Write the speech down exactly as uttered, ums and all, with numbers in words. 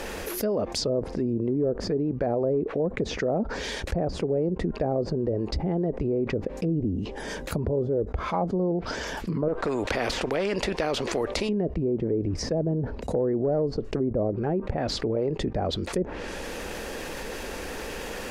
Phillips of the New York City Ballet Orchestra passed away in two thousand ten at the age of eighty. Composer Pavlo Merku passed away in two thousand fourteen at the age of eighty-seven. Corey Wells of Three Dog Night passed away in two thousand fifteen.